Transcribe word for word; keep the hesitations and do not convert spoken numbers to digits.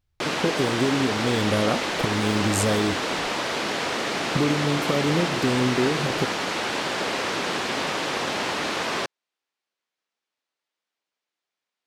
ko engeri yonna endala ku nnyingiza ye. Buli muntu alina eddembe